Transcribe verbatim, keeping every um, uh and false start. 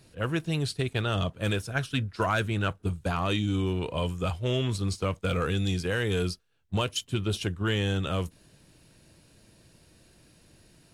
everything is taken up, and it's actually driving up the value of the homes and stuff that are in these areas, much to the chagrin of